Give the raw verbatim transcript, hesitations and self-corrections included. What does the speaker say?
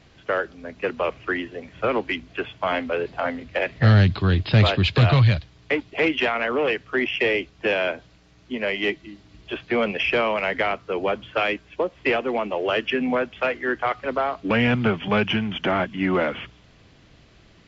starting to get above freezing, so it'll be just fine by the time you get here. All right, great. Thanks, but, Bruce. But uh, go ahead. Hey, hey, John, I really appreciate, uh, you know, you, you just doing the show, and I got the websites. What's the other one, the Legend website you were talking about? land of legends dot U S.